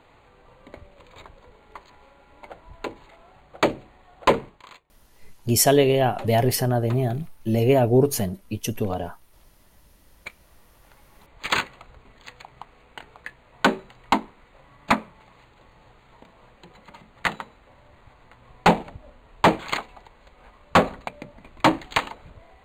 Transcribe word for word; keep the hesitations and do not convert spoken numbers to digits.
Gizalegea beharrizana denean, legea gurtzen itsutu gara.